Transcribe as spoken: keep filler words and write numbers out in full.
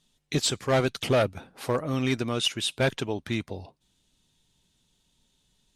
It's a private club for only the most respectable people.